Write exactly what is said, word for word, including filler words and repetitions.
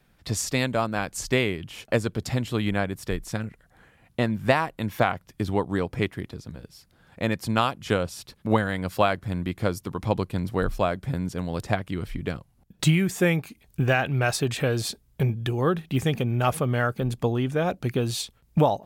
to stand on that stage as a potential United States senator. And that, in fact, is what real patriotism is. And it's not just wearing a flag pin because the Republicans wear flag pins and will attack you if you don't. Do you think that message has endured? Do you think enough Americans believe that? Because, well,